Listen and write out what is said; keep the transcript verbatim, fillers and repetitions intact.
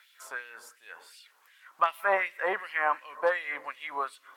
says this. By faith, Abraham obeyed when he was